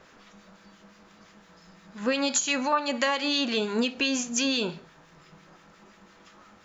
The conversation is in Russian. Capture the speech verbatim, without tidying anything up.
вы ничего не дарили не пизди